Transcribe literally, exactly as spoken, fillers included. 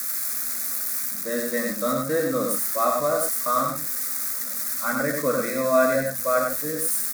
Desde entonces los papas han, han recorrido varias partes